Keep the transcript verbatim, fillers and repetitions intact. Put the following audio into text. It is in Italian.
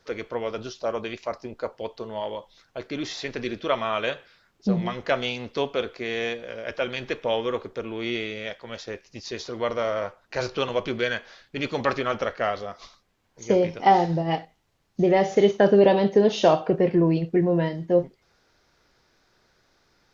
che provo ad aggiustarlo, devi farti un cappotto nuovo. Al che lui si sente addirittura male, c'è un Mhm. mancamento perché eh, è talmente povero che per lui è come se ti dicessero: guarda, casa tua non va più bene, devi comprarti un'altra casa. Hai Sì, capito? eh beh, deve essere stato veramente uno shock per lui in quel momento.